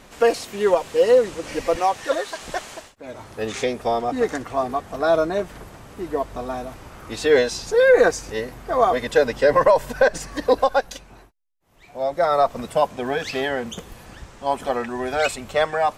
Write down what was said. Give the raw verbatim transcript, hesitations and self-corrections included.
Best view up there with your binoculars. Better. Then you can climb up? You can climb up the ladder, Nev. You go up the ladder. You serious? Serious? Yeah. Go up. We can turn the camera off first if you like. Well, I'm going up on the top of the roof here and I've got a reversing camera up